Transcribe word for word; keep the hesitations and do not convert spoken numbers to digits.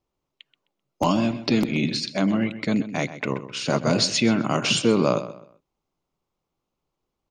One of them is American actor Sebastian Arcela.